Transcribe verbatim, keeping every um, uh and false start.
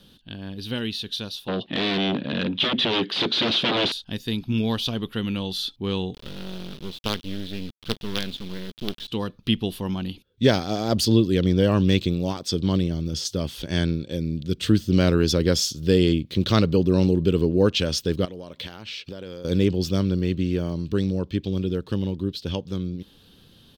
uh, is very successful. And uh, due to its successfulness, I think more cybercriminals will uh, will start using crypto ransomware to extort people for money. Yeah, absolutely. I mean, they are making lots of money on this stuff. And and the truth of the matter is, I guess they can kind of build their own little bit of a war chest. They've got a lot of cash that uh, enables them to maybe um, bring more people into their criminal groups to help them